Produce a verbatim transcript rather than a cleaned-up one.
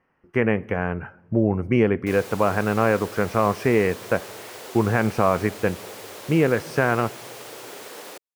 kenenkään muun mielipidettä, vaan hänen ajatuksensa on se, että kun hän saa sitten mielessään